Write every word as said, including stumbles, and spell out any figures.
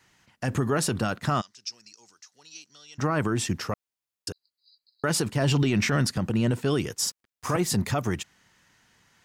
at Progressive dot com to join the over twenty-eight million drivers who trust Progressive Casualty Insurance Company and Affiliates. Price and coverage